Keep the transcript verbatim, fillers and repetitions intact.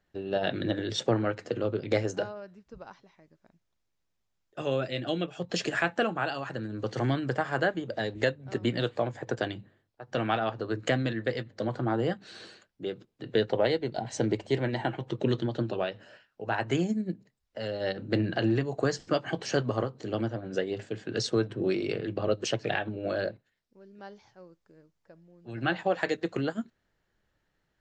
ال- من السوبر ماركت اللي هو بيبقى جاهز ده. اه، دي بتبقى احلى حاجة فعلا. هو يعني اول ما بحطش كده، حتى لو معلقه واحده من البطرمان بتاعها ده بيبقى بجد اه، بينقل الطعم في حته تانية. حتى لو معلقه واحده وبنكمل الباقي بالطماطم عاديه، بيبقى طبيعيه، بيبقى احسن بكتير من ان احنا نحط كله طماطم طبيعيه. وبعدين آه بنقلبه كويس بقى، بنحط شويه بهارات اللي هو مثلا زي الفلفل الاسود والبهارات بشكل عام و- والملح والك- والكمون والملح فعلا. والحاجات دي كلها.